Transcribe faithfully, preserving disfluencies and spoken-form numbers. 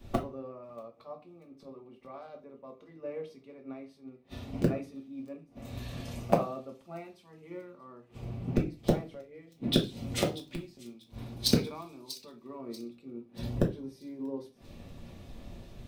So the caulking until it was dry. I did about three layers to get it nice and nice and even. Uh, the plants right here are these plants right here. You just trim a piece and stick it on, and it'll start growing. You can actually see a little.